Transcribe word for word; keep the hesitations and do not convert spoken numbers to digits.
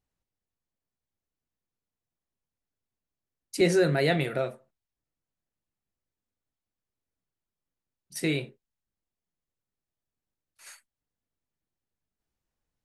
Sí, eso es en Miami, ¿verdad? Sí.